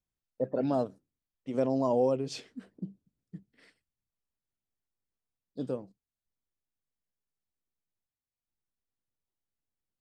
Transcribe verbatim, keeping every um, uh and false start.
É tramado. Tiveram lá horas. Então,